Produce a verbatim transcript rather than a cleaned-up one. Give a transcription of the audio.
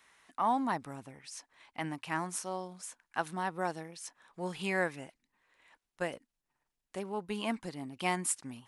All my brothers and the councils of my brothers will hear of it, but they will be impotent against me.